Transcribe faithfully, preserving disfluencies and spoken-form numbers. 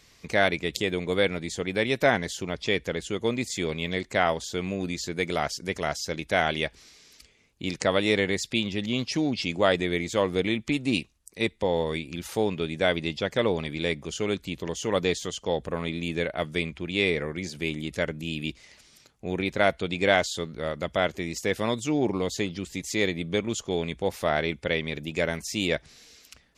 In carica e chiede un governo di solidarietà, nessuno accetta le sue condizioni e nel caos Moody's declassa l'Italia. Il Cavaliere respinge gli inciuci, i guai deve risolverli il P D. E poi il fondo di Davide Giacalone, vi leggo solo il titolo, solo adesso scoprono il leader avventuriero, risvegli tardivi. Un ritratto di Grasso da, da parte di Stefano Zurlo, se il giustiziere di Berlusconi può fare il premier di garanzia.